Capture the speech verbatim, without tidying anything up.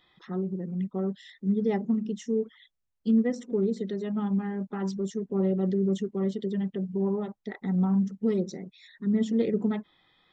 ভালো হবে। মনে করো আমি যদি এখন কিছু ইনভেস্ট করি, সেটা যেন আমার পাঁচ বছর পরে বা দুই বছর পরে সেটা যেন একটা বড় একটা অ্যামাউন্ট হয়ে যায়। আমি আসলে এরকম